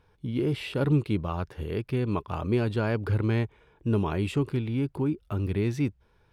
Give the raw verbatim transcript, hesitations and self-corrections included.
یہ شرم کی بات ہے کہ مقامی عجائب گھر میں نمائشوں کے لیے کوئی انگریزی